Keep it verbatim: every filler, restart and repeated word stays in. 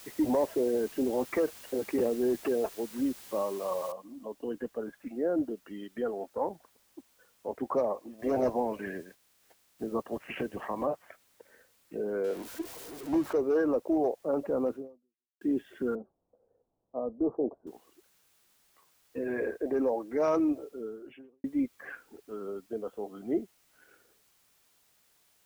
Effectivement, c'est une requête qui avait été introduite par l'autorité palestinienne depuis bien longtemps, en tout cas bien avant les, les atrocités du Hamas. Euh, vous le savez, la Cour internationale de justice a deux fonctions. Elle est l'organe euh, juridique euh, des Nations Unies,